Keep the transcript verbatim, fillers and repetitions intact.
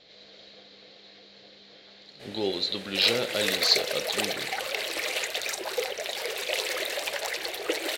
Голос дубляжа Алиса от Google.